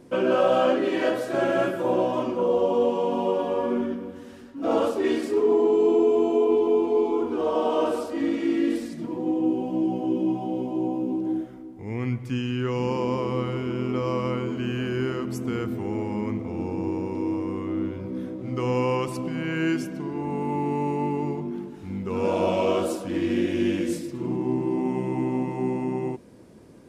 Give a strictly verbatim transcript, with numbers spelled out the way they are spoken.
Allerliebste von allen, das bist du, das bist du. Und die Allerliebste von allen, das bist du, das bist du.